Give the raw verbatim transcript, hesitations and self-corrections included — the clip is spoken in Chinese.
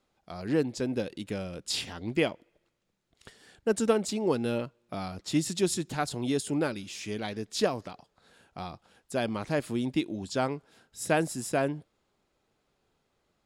呃认真的一个强调。那这段经文呢，啊、呃，其实就是他从耶稣那里学来的教导啊、呃，在马太福音第五章三十三